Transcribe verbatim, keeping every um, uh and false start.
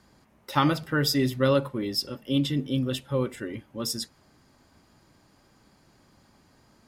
Thomas Percy's "Reliques of Ancient English Poetry" was his